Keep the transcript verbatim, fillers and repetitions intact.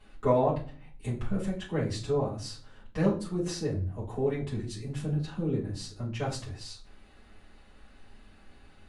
God, in perfect grace to us, dealt with sin according to his infinite holiness and justice.